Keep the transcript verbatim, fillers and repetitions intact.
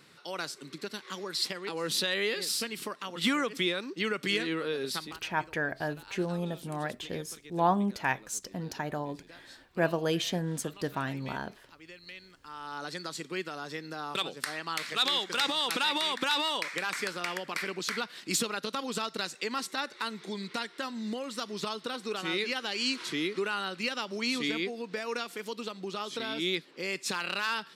horas, veinticuatro hour series. Our series. twenty-four hours. European. European. Euro- uh, chapter of Julian of Norwich's long text entitled Revelations of Divine Love. A la gent del circuit, a la gent de... Bravo, bravo, bravo, bravo, bravo! Gràcies de debò per fer-ho possible. I sobretot a vosaltres. Hem estat en contacte amb molts de vosaltres durant sí, el dia d'ahir, sí, durant el dia d'avui. Sí. Us hem pogut veure, fer fotos amb vosaltres, sí, eh, xerrar...